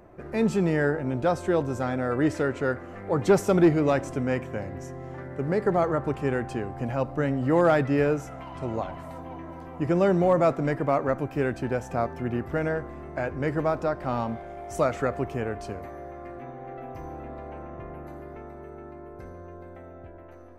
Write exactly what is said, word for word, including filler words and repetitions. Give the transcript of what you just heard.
An engineer, an industrial designer, a researcher, or just somebody who likes to make things, the MakerBot Replicator two can help bring your ideas to life. You can learn more about the MakerBot Replicator two desktop three D printer at makerbot dot com slash replicator two.